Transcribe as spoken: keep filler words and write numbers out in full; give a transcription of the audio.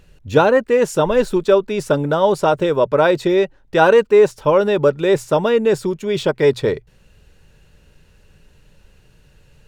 જ્યારે તે સમય સૂચવતી સંજ્ઞાઓ સાથે વપરાય છે ત્યારે તે સ્થળને બદલે સમયને સૂચવી શકે છે.